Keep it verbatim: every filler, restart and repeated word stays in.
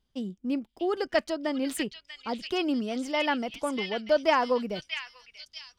ನಿಮ್ ಕೂದ್ಲು ಕಚ್ಚೋದ್ನ ನಿಲ್ಸಿ. ಅದ್ಕೇ ನಿಮ್ ಎಂಜ್ಲೆಲ್ಲ ಮೆತ್ಕೊಂಡು ಒದ್ದೊದ್ದೆ ಆಗೋಗಿದೆ.